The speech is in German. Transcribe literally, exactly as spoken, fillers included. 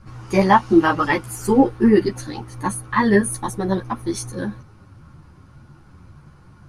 Der Lappen war bereits so ölgetränkt, dass alles, was man damit abwischte